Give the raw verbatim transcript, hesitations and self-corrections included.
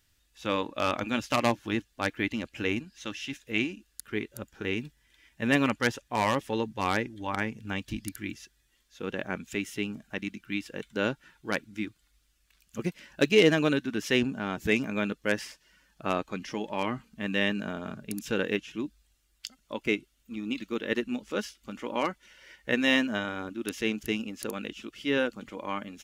So uh, I'm going to start off with by creating a plane. So Shift A, create a plane, and then I'm going to press R followed by Y ninety degrees, so that I'm facing ninety degrees at the right view. Okay, again, I'm going to do the same uh, thing. I'm going to press uh, Control R and then uh, insert an edge loop. Okay, you need to go to edit mode first, Control R, and then uh, do the same thing, insert one edge loop here, Control R, and